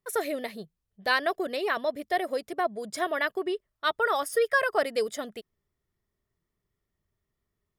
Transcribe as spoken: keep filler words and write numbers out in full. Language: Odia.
ବିଶ୍ୱାସ ହେଉନାହିଁ, ଦାନକୁ ନେଇ ଆମ ଭିତରେ ହୋଇଥିବା ବୁଝାମଣାକୁ ବି ଆପଣ ଅସ୍ୱୀକାର କରିଦେଉଛନ୍ତି।